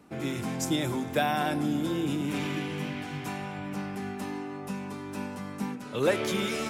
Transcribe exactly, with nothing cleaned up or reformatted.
I snehu tání letí